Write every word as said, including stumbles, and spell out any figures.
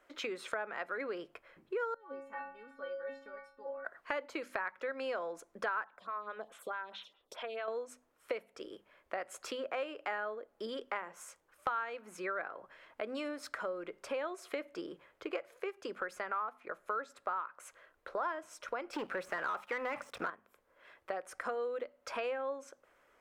to choose from every week, you'll always have new flavors to explore. Head to factormeals.com slash tales fifty. That's T A L E S five zero, and use code tales fifty to get fifty percent off your first box, plus twenty percent off your next month. That's code tales